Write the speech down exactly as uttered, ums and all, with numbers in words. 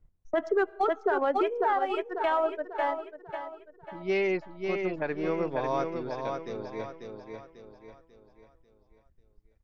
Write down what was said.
सच में कुछ समझ ही समझ ये तो क्या हो सकता है। ये ये गर्मियों में बहुत बहुत यूज किया।